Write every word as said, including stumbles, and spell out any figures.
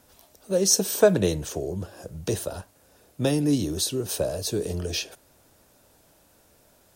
There is a feminine form, Biffa, mainly used to refer to English